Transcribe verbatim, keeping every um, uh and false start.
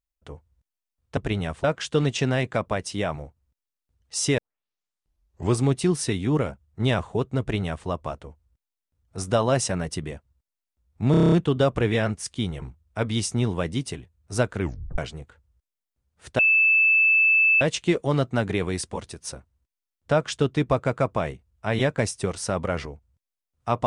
Та приняв так, что начинай копать яму. Се. Возмутился Юра, неохотно приняв лопату. Сдалась она тебе. Мы туда провиант скинем, объяснил водитель, закрыв багажник. В тачке он от нагрева испортится. Так что ты пока копай, а я костер соображу. А